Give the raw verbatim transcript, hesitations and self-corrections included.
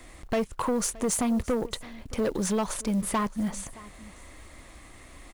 Both coursed the same thought till it was lost in sadness.